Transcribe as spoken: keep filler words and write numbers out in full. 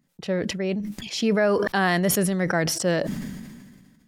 to, to read. She wrote, uh, and this is in regards to